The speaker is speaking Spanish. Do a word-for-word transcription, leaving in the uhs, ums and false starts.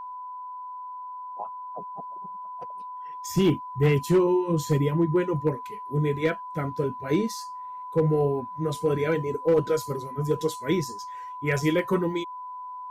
Sí, de hecho sería muy bueno porque uniría tanto el país como nos podría venir otras personas de otros países y así la economía